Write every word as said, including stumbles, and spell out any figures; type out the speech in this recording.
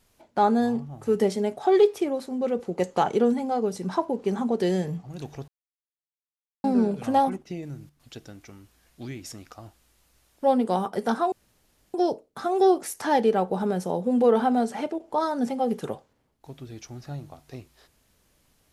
나는 아, 그 대신에 퀄리티로 승부를 보겠다 이런 생각을 지금 하고 있긴 하거든. 아무래도 음, 그렇더라. 그냥 퀄리티는 어쨌든 좀 우위에 있으니까. 그러니까 일단 한국 한국 스타일이라고 하면서 홍보를 하면서 해볼까 하는 생각이 들어. 그것도 되게 좋은 생각인 것 같아.